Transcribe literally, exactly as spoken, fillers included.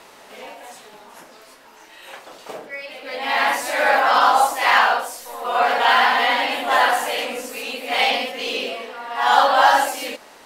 Great Master of all scouts, for thy many blessings we thank thee. Help us to